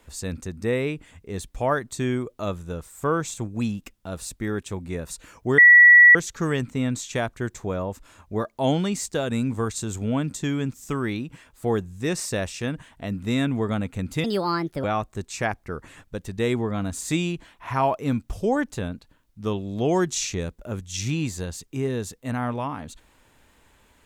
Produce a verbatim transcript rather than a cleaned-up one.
And today is part two of the first week of spiritual gifts. We're in First Corinthians chapter twelve. We're only studying verses one, two, and three for this session, and then we're going to continue on throughout the chapter. But today we're going to see how important the lordship of Jesus is in our lives.